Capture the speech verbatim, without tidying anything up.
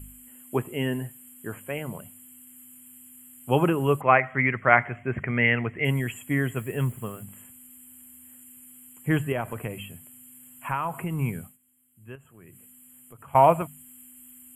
within your family? What would it look like for you to practice this command within your spheres of influence? Here's the application. How can you, this week, because of